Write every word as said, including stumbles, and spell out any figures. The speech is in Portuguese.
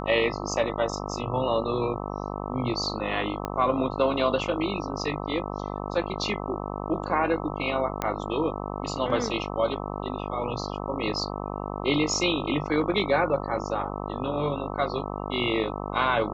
é, a série vai se desenrolando nisso, né? Aí fala muito da união das famílias, não sei o quê. Só que, tipo, o cara com quem ela casou, isso não hum. vai ser spoiler, porque eles falam isso de começo. Ele, assim, ele foi obrigado a casar. Ele não, não casou porque, ah, eu